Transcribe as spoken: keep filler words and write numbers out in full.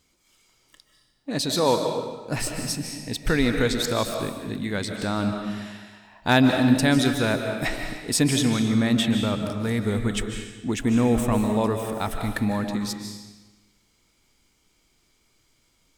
Yeah, so it's all, it's pretty impressive stuff that, that you guys have done. And, and in terms of that, it's interesting when you mention about the labour, which which we know from a lot of African commodities